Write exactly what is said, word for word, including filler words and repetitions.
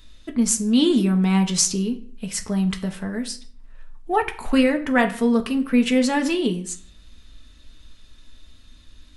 "Goodness me, your majesty!" exclaimed the first. "What queer, dreadful-looking creatures are these?"